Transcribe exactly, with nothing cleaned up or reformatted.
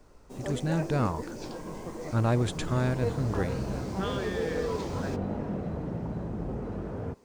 It was now dark, and I was tired and hungry.